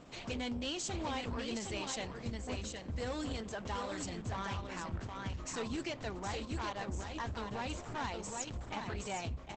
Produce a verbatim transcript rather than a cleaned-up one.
In a nationwide organization, organization with billions of dollars in buying power, so you get the right products at the right price every day.